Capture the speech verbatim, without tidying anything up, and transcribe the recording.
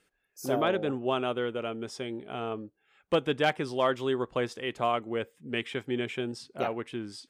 So, there might have been one other that I'm missing. Um, but the deck has largely replaced A T O G with makeshift munitions, yeah. uh, which is